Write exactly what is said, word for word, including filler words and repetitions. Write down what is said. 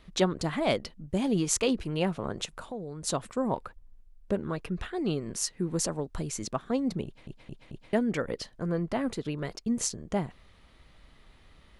jumped ahead, barely escaping the avalanche of coal and soft rock. But my companions, who were several paces behind me, under it, and undoubtedly met instant death.